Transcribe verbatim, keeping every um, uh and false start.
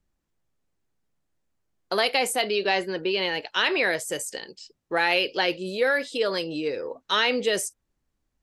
like I said to you guys in the beginning, like I'm your assistant, right? Like you're healing you. I'm just